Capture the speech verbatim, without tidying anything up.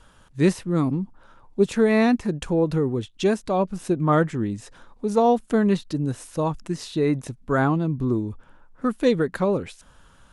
This room, which her aunt had told her was just opposite Marjorie's, was all furnished in the softest shades of brown and blue, her favourite colours.